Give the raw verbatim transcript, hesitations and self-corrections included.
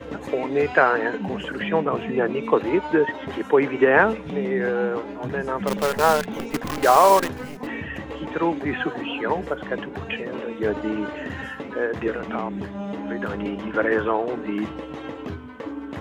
On est en construction dans une année COVID, ce qui n'est pas évident, mais euh, on a un entrepreneur qui est débrouillard et qui, qui trouve des solutions, parce qu'à tout bout de chaîne, il y a des, euh, des retards dans les livraisons, des